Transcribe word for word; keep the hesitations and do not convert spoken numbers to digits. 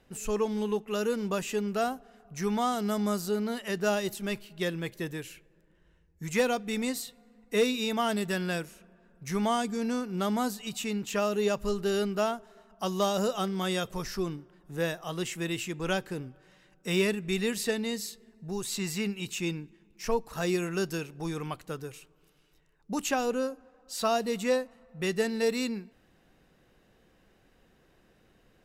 sorumlulukların başında cuma namazını eda etmek gelmektedir. Yüce Rabbimiz, ey iman edenler! Cuma günü namaz için çağrı yapıldığında Allah'ı anmaya koşun ve alışverişi bırakın. Eğer bilirseniz bu sizin için çok hayırlıdır buyurmaktadır. Bu çağrı sadece bedenlerin